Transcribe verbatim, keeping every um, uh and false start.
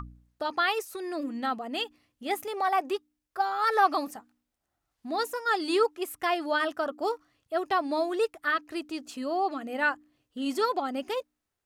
तपाईँ सुन्नुहुन्न भने यसले मलाई दिक्क लगाउँछ। मसँग ल्युक स्काइवाल्करको एउटा मौलिक आकृति थियो भनेर हिजो भनेकै।